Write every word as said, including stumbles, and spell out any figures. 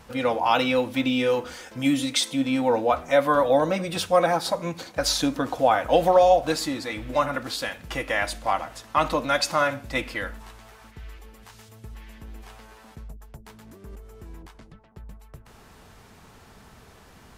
you know, audio, video, music studio or whatever, or maybe just want to have something that's super quiet. Overall, this is a one hundred percent kick-ass product. Until next time, take care.